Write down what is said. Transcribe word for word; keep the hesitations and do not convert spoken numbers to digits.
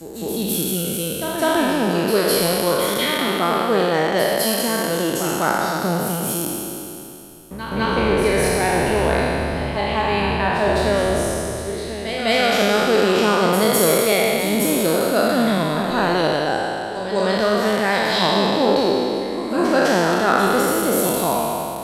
当然为全国人把未来的居家隔离计划更积极。Nothing would give us greater joy than having our hotels. 没有什么会比让我们的酒店迎接游客更快乐的。我们都应该好好过渡，如何转移到一个新的系统。